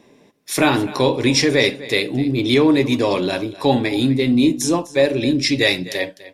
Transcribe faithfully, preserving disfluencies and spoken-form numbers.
Franco ricevette un milione di dollari come indennizzo per l'incidente.